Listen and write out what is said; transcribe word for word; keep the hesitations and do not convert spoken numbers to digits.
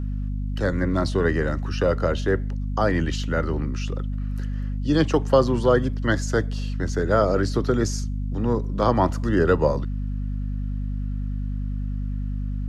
kendilerinden sonra gelen kuşağa karşı hep aynı ilişkilerde bulunmuşlar. Yine çok fazla uzağa gitmezsek mesela Aristoteles bunu daha mantıklı bir yere bağlıyor.